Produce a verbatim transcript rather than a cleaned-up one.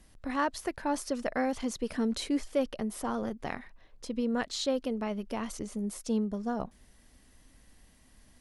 Perhaps the crust of the earth has become too thick and solid there to be much shaken by the gases and steam below.